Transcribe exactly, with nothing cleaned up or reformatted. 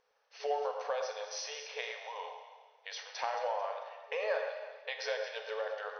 Former President C K Wu is from Taiwan, and Executive Director